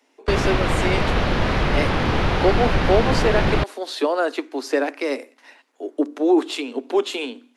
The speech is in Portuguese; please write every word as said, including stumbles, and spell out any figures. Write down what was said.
Pensando assim, é, como, como será que não funciona? Tipo, será que é o, o Putin, o Putin